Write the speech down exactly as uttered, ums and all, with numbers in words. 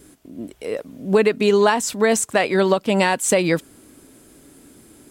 would it be less risk that you're looking at, say, your